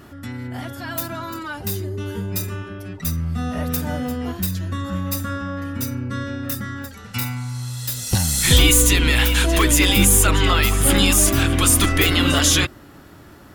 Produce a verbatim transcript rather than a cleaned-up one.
Листьями поделись со мной вниз по ступеням нашей